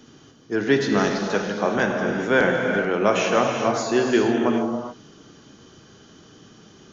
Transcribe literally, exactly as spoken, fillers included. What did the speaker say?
Irrid ngħid li teknikament il-Gvern irrilaxxa l-assi li huma